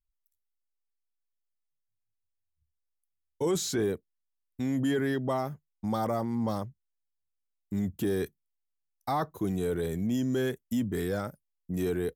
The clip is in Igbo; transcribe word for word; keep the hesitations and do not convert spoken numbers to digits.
Ose mgbịrịgba mara mma nke a kụnyere n'ime ibe ya nyere